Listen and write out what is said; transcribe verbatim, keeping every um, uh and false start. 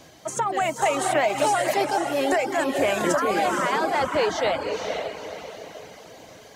上位退税，上位税更便宜，对，更便宜，上位还要再退税。